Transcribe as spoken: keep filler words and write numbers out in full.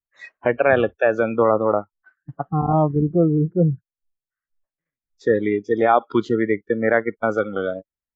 हट रहा है लगता है जंग थोड़ा थोड़ा। हाँ बिल्कुल बिल्कुल। चलिए चलिए, आप पूछे भी, देखते हैं मेरा कितना जंग लगा है।